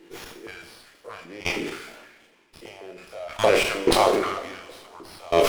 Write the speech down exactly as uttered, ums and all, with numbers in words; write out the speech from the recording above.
is right native. And uh, I'm talking about, you know, sort of